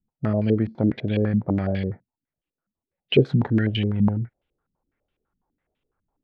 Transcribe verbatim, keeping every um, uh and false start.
I'll maybe start today by just encouraging you